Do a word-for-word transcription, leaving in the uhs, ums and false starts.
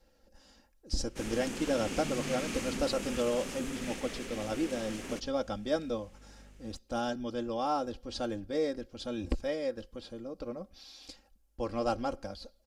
se tendrían que ir adaptando. Lógicamente no estás haciendo el mismo coche toda la vida, el coche va cambiando. Está el modelo A, después sale el B, después sale el C, después el otro, ¿no? Por no dar marcas.